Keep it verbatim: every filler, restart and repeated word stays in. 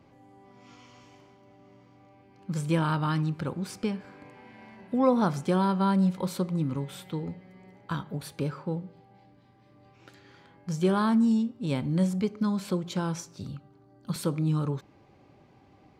Vzdělávání pro úspěch. Úloha vzdělávání v osobním růstu a úspěchu. Vzdělání je nezbytnou součástí osobního růstu.